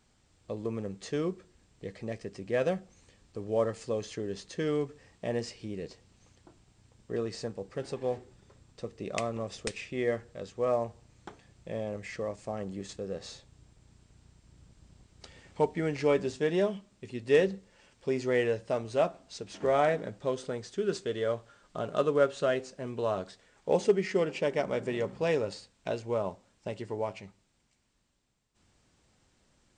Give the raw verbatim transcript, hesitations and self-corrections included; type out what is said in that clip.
aluminum tube. They're connected together. The water flows through this tube and is heated. Really simple principle. Took the on and off switch here as well, and I'm sure I'll find use for this. Hope you enjoyed this video. If you did, please rate it a thumbs up, subscribe, and post links to this video on other websites and blogs. Also be sure to check out my video playlist as well. Thank you for watching.